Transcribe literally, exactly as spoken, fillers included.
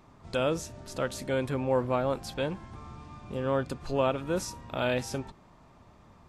does, it starts to go into a more violent spin. In order to pull out of this, I simply